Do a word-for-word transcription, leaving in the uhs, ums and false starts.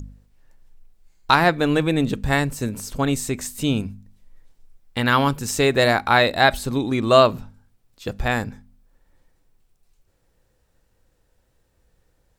I have been living in Japan since twenty sixteen, and I want to say that I absolutely love Japan.